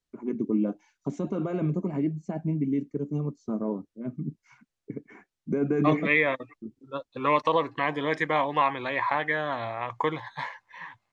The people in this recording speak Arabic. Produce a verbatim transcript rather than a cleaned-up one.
الحاجات دي كلها. خاصة بقى لما تاكل الحاجات دي الساعة اتنين بالليل كده فيها متسهرات، فاهم؟ ده ده اه دي اللي حاجة. هي اللي هو طلبت معايا دلوقتي بقى اقوم اعمل اي حاجه اكلها.